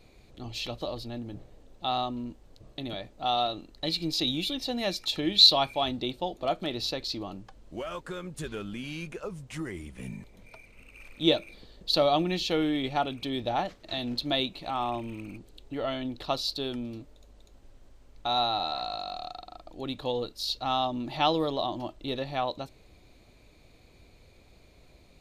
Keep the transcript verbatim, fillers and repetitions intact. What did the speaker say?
Oh shit, I thought I was an Enderman. Um, anyway, uh, as you can see, usually this only has two sci-fi in default, but I've made a sexy one. Welcome to the League of Draven. Yep, so I'm going to show you how to do that and make um, your own custom, uh, what do you call it? Um, Howler alarm, yeah, the Howl, that's